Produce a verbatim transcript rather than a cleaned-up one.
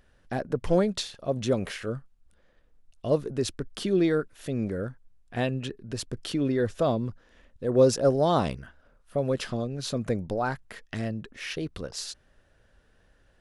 At the point of juncture of this peculiar finger and this peculiar thumb, there was a line from which hung something black and shapeless.